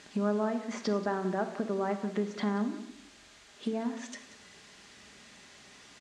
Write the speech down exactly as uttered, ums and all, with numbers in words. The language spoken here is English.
"Your life is still bound up with the life of this town?" he asked.